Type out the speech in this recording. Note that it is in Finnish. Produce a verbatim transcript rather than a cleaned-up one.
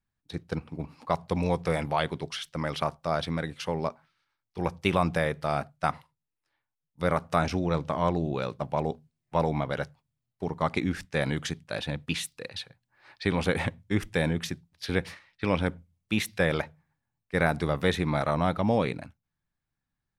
sitten kattomuotojen vaikutuksesta meillä saattaa esimerkiksi olla, tulla tilanteita, että verrattain suurelta alueelta valu, valumavedet purkaakin yhteen yksittäiseen pisteeseen. Silloin se, yhteen yksi, se, silloin se pisteelle kerääntyvä vesimäärä on aikamoinen.